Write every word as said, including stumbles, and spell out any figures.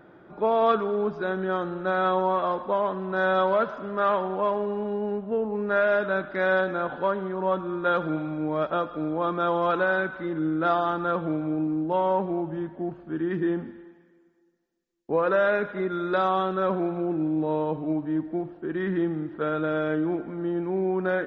قالوا سمعنا وأطعنا واسمع وانظرنا لكان خيرا لهم وأقوم ولكن لعنهم الله بكفرهم ولكن لعنهم الله بكفرهم فلا يؤمنون